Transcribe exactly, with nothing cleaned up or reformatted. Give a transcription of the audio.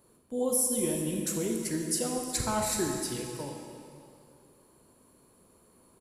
波丝园林垂直交叉式结构。